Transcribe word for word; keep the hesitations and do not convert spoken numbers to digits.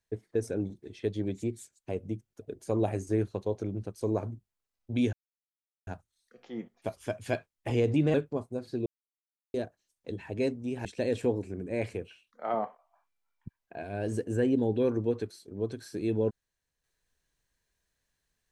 تسال شات جي بي تي هيديك تصلح ازاي الخطوات اللي انت تصلح بيها. اكيد ف... ف... فهي دي نقمه في نفس الوقت. هي الحاجات دي مش لاقيه شغل من الاخر. اه آه ز- زي موضوع الروبوتكس الروبوتكس ايه برضه